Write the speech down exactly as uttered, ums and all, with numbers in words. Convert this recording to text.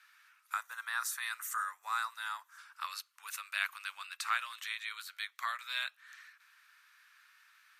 I've been a Mavs fan for a while now. I was with them back when they won the title, and J J was a big part of that.